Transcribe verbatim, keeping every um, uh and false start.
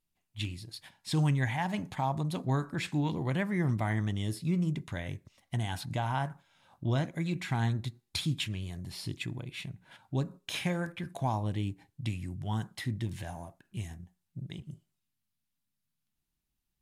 Jesus. So when you're having problems at work or school or whatever your environment is, you need to pray and ask God, what are you trying to teach me in this situation? What character quality do you want to develop in me?